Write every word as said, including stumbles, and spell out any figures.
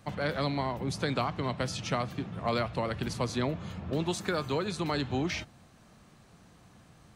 Era uma, um stand-up, uma peça de teatro aleatória que eles faziam. Um dos criadores do Maribush